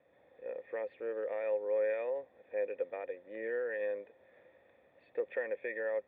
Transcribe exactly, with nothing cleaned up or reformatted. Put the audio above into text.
Uh, Frost River Isle Royale. I've had it about a year and still trying to figure out